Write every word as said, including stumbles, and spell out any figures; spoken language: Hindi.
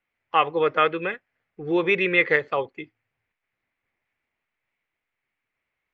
आपको बता दूँ मैं, वो भी रीमेक है साउथ की।